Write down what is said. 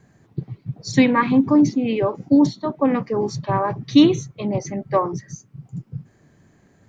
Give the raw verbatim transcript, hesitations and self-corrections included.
Su imagen coincidió justo con lo que buscaba Kiss en ese entonces.